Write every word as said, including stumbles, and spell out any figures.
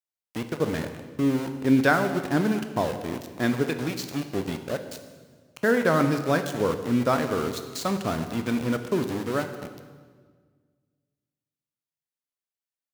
Speak of a man who, endowed with eminent qualities and with at least equal defects, carried on his life's work in divers, sometimes even in opposing directions.